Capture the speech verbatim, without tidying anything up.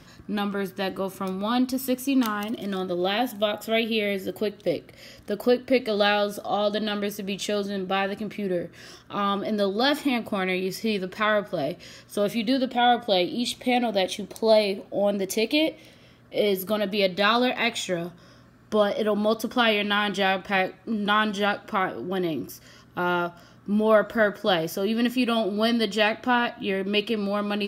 numbers that go from one to sixty-nine, and on the last box right here is the quick pick. The quick pick allows all the numbers to be chosen by the computer. Um, in the left hand corner you see the power play. So if you do the power play, each panel that you play on the ticket is going to be a dollar extra, but it'll multiply your non-jackpot non-jackpot winnings uh, more per play. So even if you don't win the jackpot, you're making more money